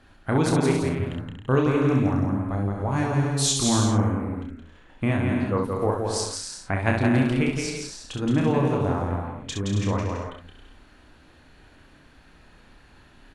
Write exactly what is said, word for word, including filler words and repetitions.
I was awakened early in the morning by a wild storm wind, and, of course, I had to make haste to the middle of the valley to enjoy it.